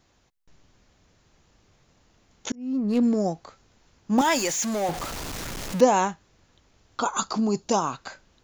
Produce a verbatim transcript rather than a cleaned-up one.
Ты не мог. Майя смог. Да. Как мы так?